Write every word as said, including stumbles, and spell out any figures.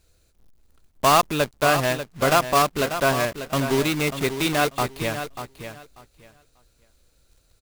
ਪਾਪ ਲੱਗਦਾ ਹੈ, ਬੜਾ ਪਾਪ ਲੱਗਦਾ ਹੈ, ਅੰਗੂਰੀ ਨੇ ਛੇਤੀ ਨਾਲ ਆਖਿਆ।